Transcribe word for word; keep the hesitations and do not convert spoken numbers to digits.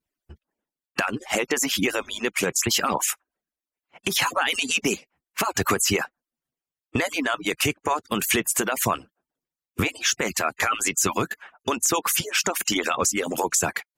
Dann hellte sich ihre Miene plötzlich auf. »Ich habe eine Idee. Warte kurz hier.« Nelly nahm ihr Kickboard und flitzte davon. Wenig später kam sie zurück und zog vier Stofftiere aus ihrem Rucksack.